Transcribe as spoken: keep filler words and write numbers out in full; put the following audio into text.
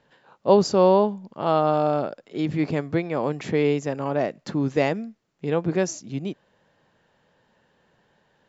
Also, uh, if you can bring your own trays and all that to them, you know, because you need